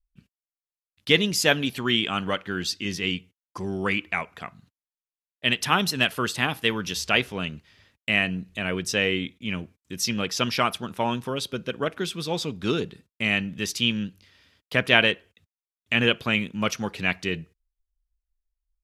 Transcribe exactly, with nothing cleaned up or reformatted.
Getting seventy-three on Rutgers is a great outcome. And at times in that first half, they were just stifling. And and I would say, you know, it seemed like some shots weren't falling for us, but that Rutgers was also good. And this team kept at it, ended up playing much more connected.